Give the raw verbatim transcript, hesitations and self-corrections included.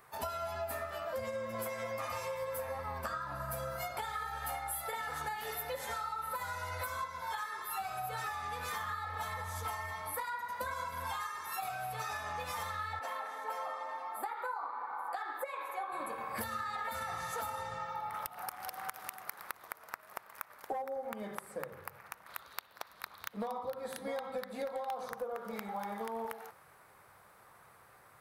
Умницы! Ну, аплодисменты, где ваши, дорогие мои? Ну...